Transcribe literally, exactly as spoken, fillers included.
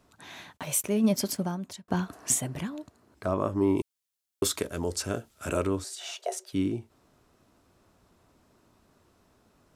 A jestli je něco, co vám třeba sebral? Dává mi obrovské emoce, radost, štěstí.